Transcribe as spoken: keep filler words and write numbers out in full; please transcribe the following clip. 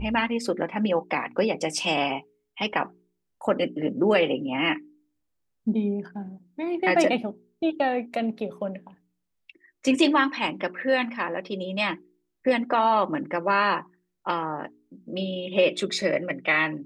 ให้มากที่สุดแล้วถ้ามีโอกาสก็อยากจะแชร์ให้กับคนอื่นๆด้วยอะไรเงี้ยดีค่ะพี่พี่ไปกันพี่กันกี่คนคะจริงๆวางแผนกับเพื่อนค่ะแล้วทีนี้เนี่ยเพื่อนก็เหมือนกับว่าเอ่อมีเหตุฉุกเฉินเหมือนกัน